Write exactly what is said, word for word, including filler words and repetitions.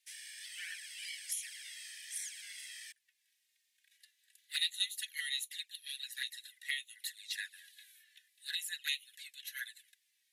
When it comes to artists, people always like to compare them to each other. What is it like when people try to compare?